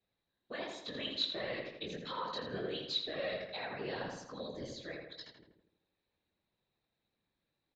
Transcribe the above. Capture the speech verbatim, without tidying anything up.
West Leechburg is a part of the Leechburg Area School District.